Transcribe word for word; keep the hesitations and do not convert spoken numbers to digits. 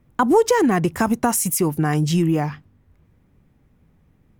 Abuja na the capital city of Nigeria.